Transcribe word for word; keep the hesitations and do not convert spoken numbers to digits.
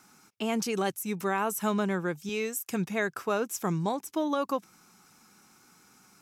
Angie lets you browse homeowner reviews, compare quotes from multiple local